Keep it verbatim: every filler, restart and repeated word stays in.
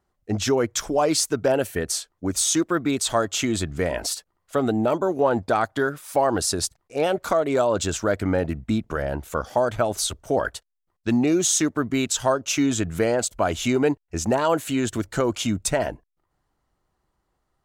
Enjoy twice the benefits with SuperBeets Heart Chews Advanced from the number one doctor, pharmacist, and cardiologist recommended beet brand for heart health support. The new SuperBeets Heart Chews Advanced by Human is now infused with Co Q ten.